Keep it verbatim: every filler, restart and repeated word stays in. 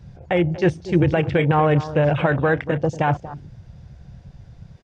I just too would like to acknowledge the hard work that the staff